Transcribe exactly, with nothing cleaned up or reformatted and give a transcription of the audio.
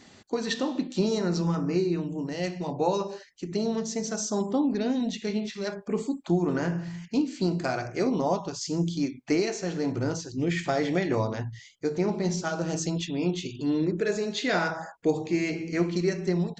Coisas tão pequenas, uma meia, um boneco, uma bola, que tem uma sensação tão grande que a gente leva para o futuro, né? Enfim, cara, eu noto assim que ter essas lembranças nos faz melhor, né? Eu tenho pensado recentemente em me presentear, porque eu queria ter muito